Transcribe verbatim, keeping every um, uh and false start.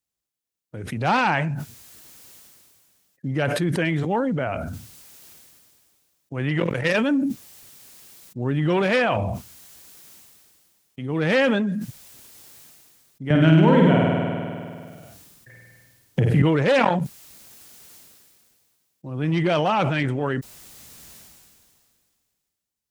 But if you die, you got two things to worry about. Whether you go to heaven, or whether you go to hell. You go to heaven, you got nothing to worry about. If you go to hell, well, then you got a lot of things to worry about.